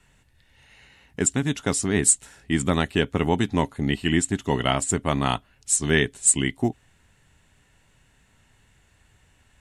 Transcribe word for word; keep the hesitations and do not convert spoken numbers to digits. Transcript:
Estetička svest, izdanak je prvobitnog nihilističkog rascepa na svet sliku,